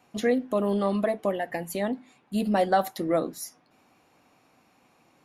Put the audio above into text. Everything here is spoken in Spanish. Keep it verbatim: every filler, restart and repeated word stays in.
Country por un hombre por la canción "Give My Love to Rose".